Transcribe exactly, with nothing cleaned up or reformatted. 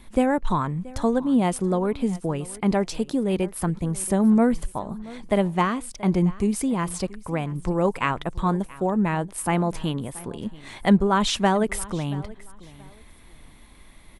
Thereupon, Ptolemaeus lowered his voice and articulated something so mirthful that a vast and enthusiastic grin broke out upon the four mouths simultaneously, and Blachevelle exclaimed,